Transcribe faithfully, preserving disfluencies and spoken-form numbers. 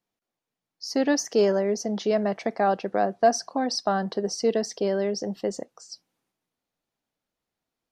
Pseudoscalars in geometric algebra thus correspond to the pseudoscalars in physics.